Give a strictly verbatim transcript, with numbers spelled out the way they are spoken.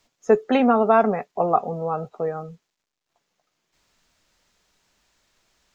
Sed pli malvarme, ol la unuan fojon.